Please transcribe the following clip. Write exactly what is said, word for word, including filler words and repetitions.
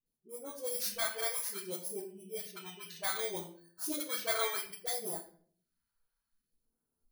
Не нужно из себя коричневать всем везде, чтобы быть здоровым. Всем здоровое питание.